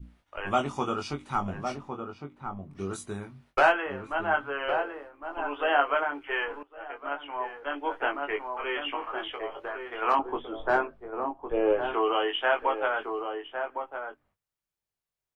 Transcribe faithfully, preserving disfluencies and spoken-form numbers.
ولی خدا رو شکر تموم ولی خدا رو شکر تموم درسته؟ بله درسته؟ من از بله من روزهای اول هم که خدمت شما بودم گفتم که کار شما شورای در تهران خصوصا تهران خصوصا شورای شهر با توجه شورای شهر با توجه